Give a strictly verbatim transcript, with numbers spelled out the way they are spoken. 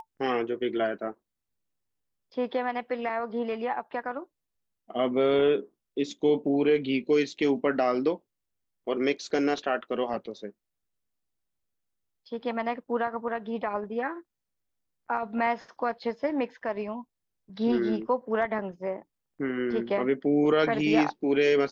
हाँ, जो पिघलाया था। ठीक है, मैंने पिघलाया हुआ घी ले लिया, अब क्या करूँ? अब इसको पूरे घी को इसके ऊपर डाल दो और मिक्स करना स्टार्ट करो हाथों से। ठीक है, मैंने पूरा का पूरा घी डाल दिया। अब मैं इसको अच्छे से मिक्स कर रही हूँ, घी घी हम्म। को पूरा ढंग से। ठीक हम्म, है, अभी पूरा कर घी दिया। इस पूरे